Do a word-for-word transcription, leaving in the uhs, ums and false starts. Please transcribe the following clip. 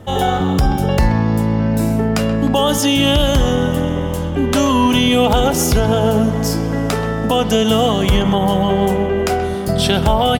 بازی دوری و حسرت با دلای ما چه ها